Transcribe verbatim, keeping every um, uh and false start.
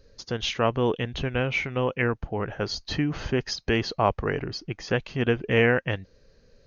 Stenstrobel International Airport has two fixed-base operators, Executive Air and